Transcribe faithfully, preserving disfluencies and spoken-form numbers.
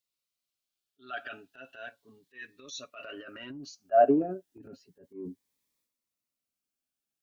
La cantata conté dos aparellaments d'ària i recitatiu.